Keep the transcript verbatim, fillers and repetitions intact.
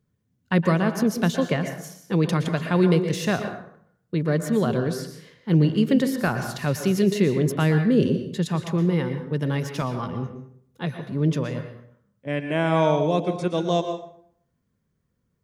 I brought out some special guests, and we talked about how we make the show. We read some letters, and we even discussed how Season two inspired me to talk to a man with a nice jawline. I hope you enjoy it. And now, welcome to the Love...